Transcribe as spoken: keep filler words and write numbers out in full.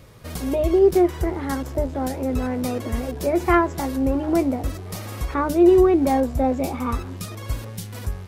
Many different houses are in our neighborhood. This house has many windows. How many windows does it have?